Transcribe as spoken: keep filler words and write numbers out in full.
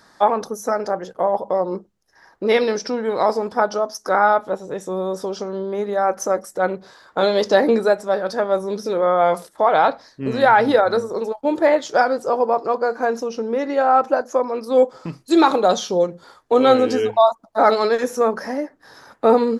Auch interessant, habe ich auch ähm, neben dem Studium auch so ein paar Jobs gehabt, was weiß ich, so Social Media Zeugs. Dann haben wir mich da hingesetzt, war ich auch teilweise so ein bisschen überfordert. Und so, ja, hier, das ist Mhm. unsere Homepage. Wir haben jetzt auch überhaupt noch gar keine Social Media Plattform und so. Sie machen das schon. Und Oh dann sind die so je. rausgegangen und ich so, okay.